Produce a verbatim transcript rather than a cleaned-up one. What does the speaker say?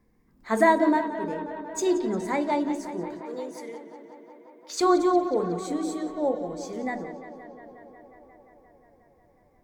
ハザードマップで地域の災害リスクを確認する、気象情報の収集方法を知るなど、